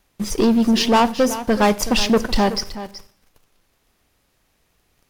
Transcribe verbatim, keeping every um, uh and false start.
des ewigen Schlafes bereits verschluckt hat.